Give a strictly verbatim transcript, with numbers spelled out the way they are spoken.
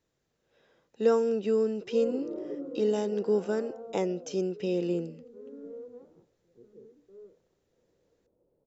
Leong Yoon Pin Elangovan and Tin Pei Ling